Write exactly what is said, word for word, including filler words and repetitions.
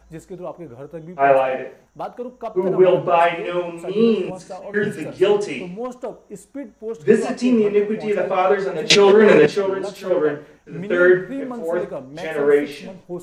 जिसके थ्रू आपके घर तक भी बात करूं कब तक will by no means hear the guilty. Most of speed post visiting the iniquity of the fathers on the children and the children's children to the third and fourth generation.